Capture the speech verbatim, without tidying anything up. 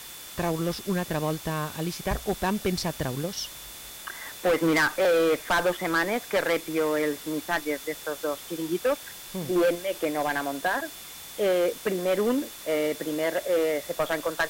treure-los una altra volta a licitar o han pensat treure-los? Pues mira, eh, fa dos setmanes que repio els missatges d'estos dos xiringuitos mm. dient-me que no van a muntar. Eh, primer un, eh, primer eh, se posa en contacte